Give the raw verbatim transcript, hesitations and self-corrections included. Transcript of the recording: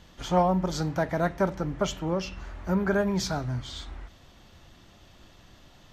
Solen presentar caràcter tempestuós amb granissades.